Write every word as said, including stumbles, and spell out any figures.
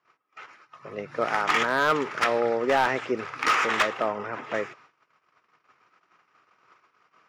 อันนี้ก็อาบน้ำเอาหญ้าให้กินเป็นใบตองนะครับไป